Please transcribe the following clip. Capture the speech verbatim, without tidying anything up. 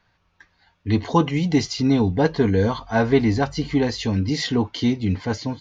Les produits destinés aux bateleurs avaient les articulations disloquées d'une façon spéciale.